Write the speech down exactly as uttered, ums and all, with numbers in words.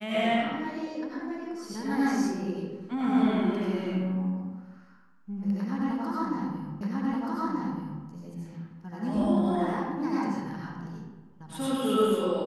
あんまり、あんまりよく知らないし、うんうんうんうあん。の、えあまりわかんないのよ。あまりわかんないのよ、全然。だから日本もほら、見ないじゃない、あんまり、ラマス。そうそうそう